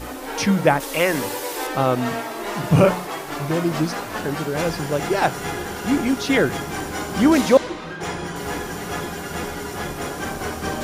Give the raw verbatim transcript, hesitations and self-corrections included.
to that end. Um, but then he just turns it around and was like, yeah, you, you cheered. You enjoyed